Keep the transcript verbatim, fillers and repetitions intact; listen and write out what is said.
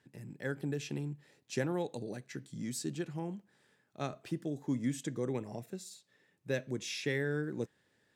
and air conditioning, general electric usage at home. Uh, people who used to go to an office that would share